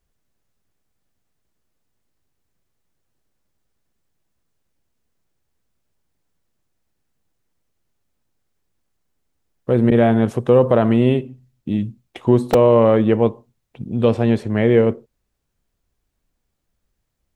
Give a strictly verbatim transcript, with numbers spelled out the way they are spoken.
Pues mira, en el futuro para mí, y justo llevo dos años y medio